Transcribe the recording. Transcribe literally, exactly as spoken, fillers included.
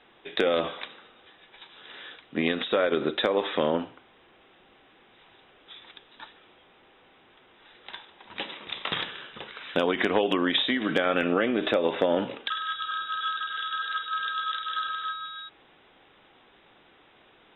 uh, the inside of the telephone. Now we could hold the receiver down and ring the telephone.